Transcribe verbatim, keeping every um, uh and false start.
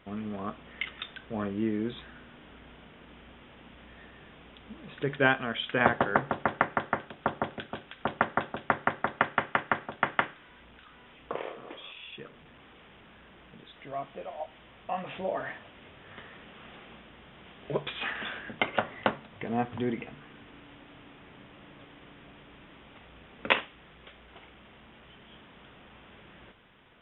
one you want want to use. Stick that in our stacker. Oh shit! I just dropped it all on the floor. Whoops! Gonna have to do it again.